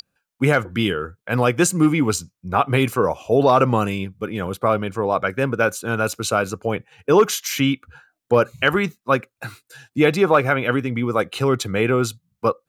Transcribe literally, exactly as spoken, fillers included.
we have beer, and like this movie was not made for a whole lot of money, but you know, it was probably made for a lot back then, but that's, uh, that's besides the point. It looks cheap, but every, like the idea of like having everything be with like killer tomatoes, but